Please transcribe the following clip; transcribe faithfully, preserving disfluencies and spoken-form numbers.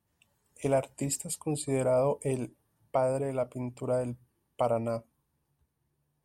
El artista es considerado el "padre de la pintura del Paraná".